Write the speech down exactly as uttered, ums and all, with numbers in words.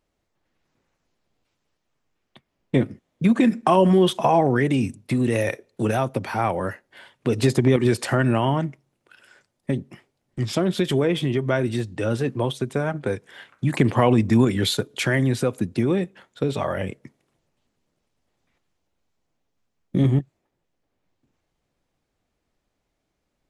Yeah. You can almost already do that without the power, but just to be able to just turn it on, hey, in certain situations, your body just does it most of the time, but you can probably do it yourself, train yourself to do it, so it's all right. Mm-hmm.